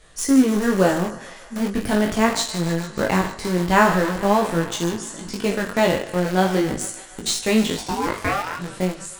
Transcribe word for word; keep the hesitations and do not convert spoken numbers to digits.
Sue knew her well, and had become attached to her, were apt to endow her with all virtues, and to give her credit for a loveliness which strangers looked at her face.